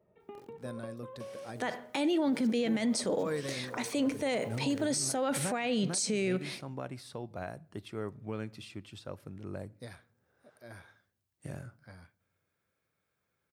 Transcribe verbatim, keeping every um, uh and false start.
Then I looked at the, I that anyone can be a mentor. I think that no, people are so not, afraid not, not to somebody so bad that you're willing to shoot yourself in the leg. Yeah, uh, yeah. Uh,